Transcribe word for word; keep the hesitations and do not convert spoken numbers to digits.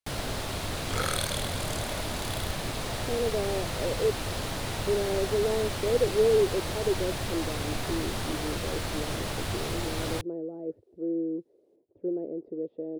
Kind of a, it's, you know, it's a long story, but really, it probably does come down to Jesus, to be honest with you. You know, I live my life through, through my intuition